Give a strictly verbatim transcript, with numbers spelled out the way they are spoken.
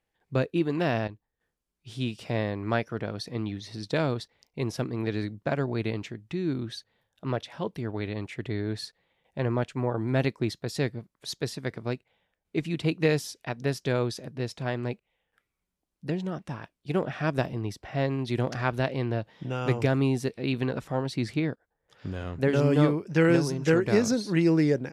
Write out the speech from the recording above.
But even then, he can microdose and use his dose in something that is a better way to introduce, a much healthier way to introduce, and a much more medically specific, specific of like, if you take this at this dose at this time, like, there's not that. You don't have that in these pens. You don't have that in the no. the gummies, even at the pharmacies here. No, there's no, no you, there is no there isn't really an